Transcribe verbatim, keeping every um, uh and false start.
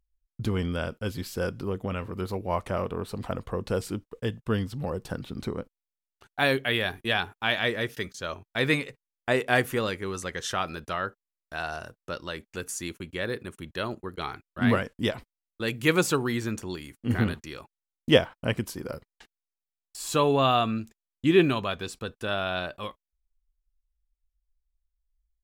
doing that, as you said, like whenever there's a walkout or some kind of protest, it, it brings more attention to it. I, I yeah, yeah, I, I, I think so. I think I, I feel like it was like a shot in the dark. Uh, but like, let's see if we get it, and if we don't, we're gone. Right. Right. Yeah. Like, give us a reason to leave, kind mm-hmm. of deal. Yeah, I could see that. So, um, you didn't know about this, but uh, or,